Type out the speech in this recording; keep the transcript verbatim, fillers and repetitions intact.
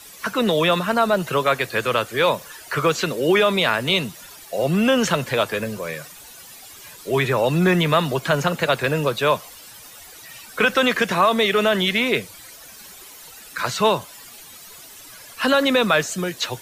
작은 오염 하나만 들어가게 되더라도요, 그것은 오염이 아닌 없는 상태가 되는 거예요. 오히려 없는 이만 못한 상태가 되는 거죠. 그랬더니 그 다음에 일어난 일이 가서 하나님의 말씀을 적게